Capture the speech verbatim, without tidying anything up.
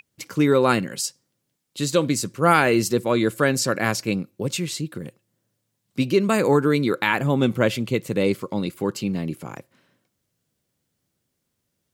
clear aligners. Just don't be surprised if all your friends start asking, what's your secret? Begin by ordering your at-home impression kit today for only fourteen ninety-five dollars.